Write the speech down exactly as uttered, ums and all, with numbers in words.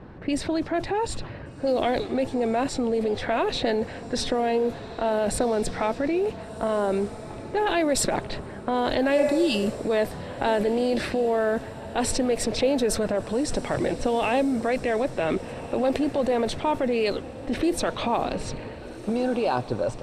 peacefully protest, who aren't making a mess and leaving trash and destroying uh, someone's property, um, that I respect. Uh, and I agree with uh, the need for us to make some changes with our police department. So I'm right there with them. But when people damage property, it defeats our cause. Community activist